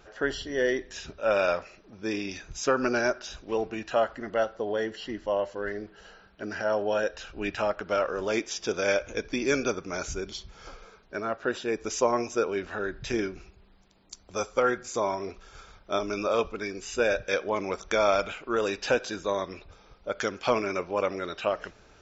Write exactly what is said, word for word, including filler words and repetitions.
Appreciate uh, the sermonette. We'll be talking about the wave sheaf offering and how what we talk about relates to that at the end of the message. And I appreciate the songs that we've heard too. The third song um, in the opening set, At One With God, really touches on a component of what I'm going to talk about.